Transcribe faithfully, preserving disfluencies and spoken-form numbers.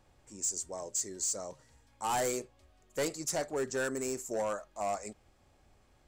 piece as well too. So I thank you, Techwear Germany, for uh,